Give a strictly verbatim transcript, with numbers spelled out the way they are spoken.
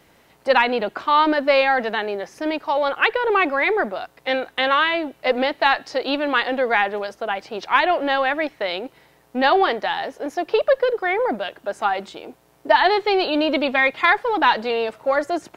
Did I need a comma there? Did I need a semicolon? I go to my grammar book, and, and I admit that to even my undergraduates that I teach. I don't know everything. No one does, and so keep a good grammar book beside you. The other thing that you need to be very careful about doing, of course, is